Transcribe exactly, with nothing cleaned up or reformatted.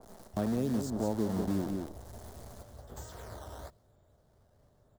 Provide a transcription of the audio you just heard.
My name is Waldo Marie.